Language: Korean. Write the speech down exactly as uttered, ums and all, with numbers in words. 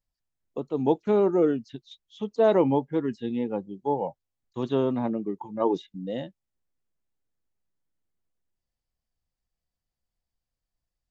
어떤 목표를 저- 숫자로 목표를 정해가지고 도전하는 걸 권하고 싶네.